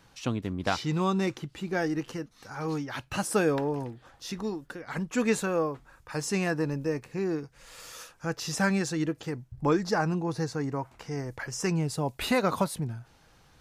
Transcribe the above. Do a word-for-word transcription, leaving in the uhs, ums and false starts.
추정이 됩니다. 진원의 깊이가 이렇게 아우 얕았어요. 지구 그 안쪽에서 발생해야 되는데 그 아, 지상에서 이렇게 멀지 않은 곳에서 이렇게 발생해서 피해가 컸습니다.